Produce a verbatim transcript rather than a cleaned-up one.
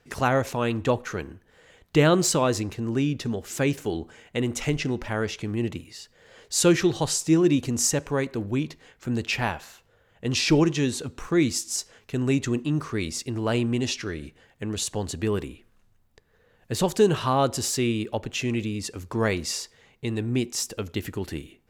clarifying doctrine. Downsizing can lead to more faithful and intentional parish communities. Social hostility can separate the wheat from the chaff, and shortages of priests can lead to an increase in lay ministry and responsibility. It's often hard to see opportunities of grace in the midst of difficulty.